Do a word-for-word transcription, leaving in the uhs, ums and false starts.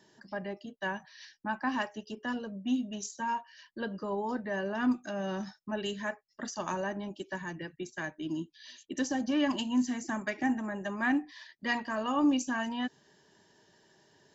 kepada kita, maka hati kita lebih bisa legowo dalam uh, melihat persoalan yang kita hadapi saat ini. Itu saja yang ingin saya sampaikan, teman-teman. Dan kalau misalnya